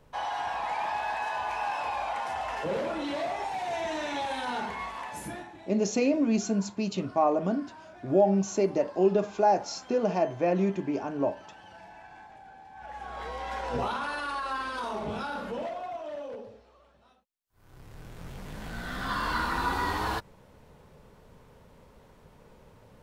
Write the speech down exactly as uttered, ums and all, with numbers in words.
In the same recent speech in Parliament, Wong said that older flats still had value to be unlocked. Wow, bravo!